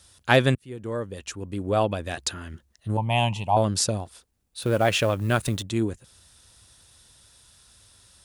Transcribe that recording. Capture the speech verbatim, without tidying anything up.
Ivan Fyodorovitch will be well by that time, and will manage it all himself, so that I shall have nothing to do with it.